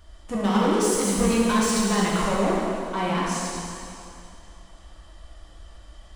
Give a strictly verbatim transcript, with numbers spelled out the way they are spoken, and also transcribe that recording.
"The Nautilus is bringing us to Vanikoro?" I asked.